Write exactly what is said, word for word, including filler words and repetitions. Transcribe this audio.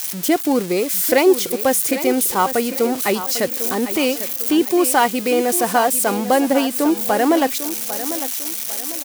मध्यपूर्वे French उपस्थितिं स्थापयितुम् ऐच्छत्, अन्ते टीपू साहिबेन सह सम्बन्धयितुं परमलक्ष्यम्।